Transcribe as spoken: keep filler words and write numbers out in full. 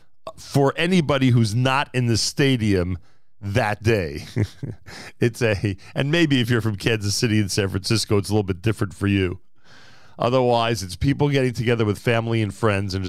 for anybody who's not in the stadium that day. It's a, and maybe if you're from Kansas City and San Francisco, it's a little bit different for you. Otherwise, it's people getting together with family and friends and